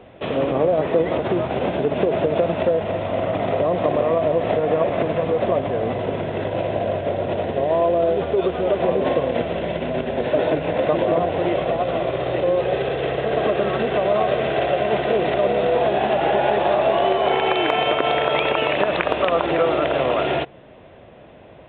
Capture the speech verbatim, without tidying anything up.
Hele, já jsem asi zepřel jsem se, já mám kamaráda, jeho střed, já jsem tam ve Flantě. No ale už to vůbec neraz nemyslel. Tam se nám chodí stát. Takhle ten můj kamarád, ten jeho střed, říkal mě, to je jedna představit. Já si to stala výrobna.